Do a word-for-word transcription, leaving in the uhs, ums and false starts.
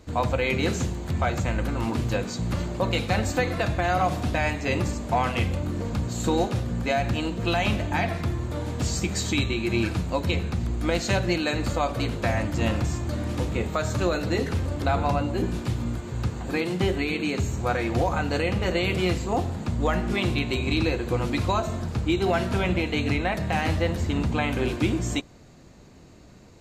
of radius five centimeters முடிஞ்சாச்சு. Okay, construct a pair of tangents on it. So they are inclined at sixty degree. Okay, measure the lengths of the tangents. Okay, first வந்து நாம வந்து ரெண்டு radius வரைவோம். அந்த ரெண்டு radiusம் one twenty degree ல இருக்கணும். Because இது one twenty degree னா tangents inclined will be six.